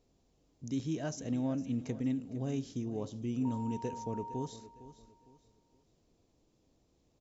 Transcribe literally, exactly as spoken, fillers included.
Did he ask anyone in cabinet why he was being nominated for the post?